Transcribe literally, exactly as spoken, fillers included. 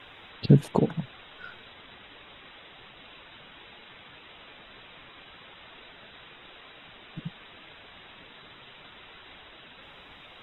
結構。